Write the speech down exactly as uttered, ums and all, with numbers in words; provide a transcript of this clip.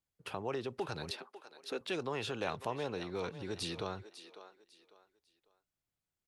传播力就不可能强，所以这个东西是两方面的一个一个极端。